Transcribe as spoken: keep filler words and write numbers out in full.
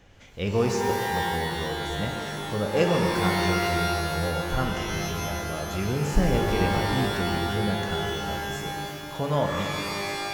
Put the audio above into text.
エゴイストの行動ですね。このエゴの感情というものを端的に言うならば、自分さえ良ければいいというふうな感情なんです。この